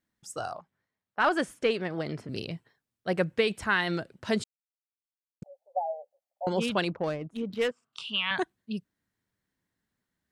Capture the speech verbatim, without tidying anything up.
though. That was a statement win to me. Like a big time punch. Almost you, twenty points. You just can't. You